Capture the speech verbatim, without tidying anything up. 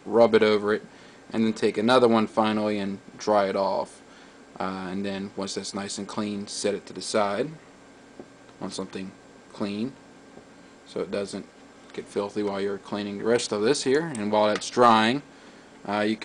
rub it over it, and then take another one finally and dry it off. Uh, and then once that's nice and clean, set it to the side on something clean so it doesn't get filthy while you're cleaning the rest of this here. And while that's drying, uh, you